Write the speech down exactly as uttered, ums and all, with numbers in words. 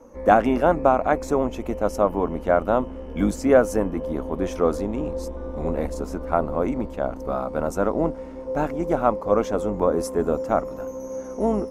دقیقاً برعکس اون چه که تصور می‌کردم، لوسی از زندگی خودش راضی نیست. اون احساس تنهایی می‌کرد و به نظر اون بقیه همکاراش از اون با استعدادتر بودن. اون